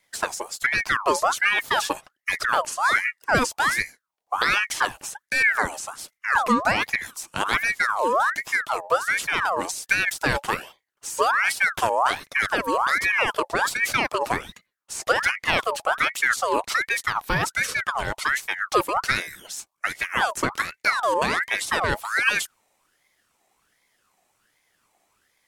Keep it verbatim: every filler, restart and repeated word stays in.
success to make your business more efficient and growth less busy. Reactions, invoices, open documents, and anything else to keep your business on a steady standpoint. Submit your code with every item on the browser shopping cart. Schedule package products your sold to discount faster shipping options for your different tiers. We can also break down the market center for